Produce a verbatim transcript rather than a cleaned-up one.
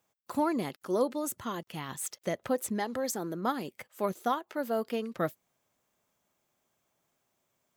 CoreNet Global's podcast that puts members on the mic for thought-provoking, prof-